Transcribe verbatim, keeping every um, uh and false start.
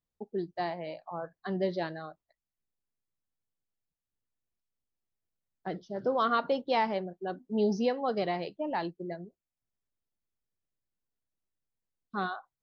वो खुलता है और अंदर जाना होता है। अच्छा, तो वहां पे क्या है, मतलब म्यूजियम वगैरह है क्या लाल किला में? हाँ।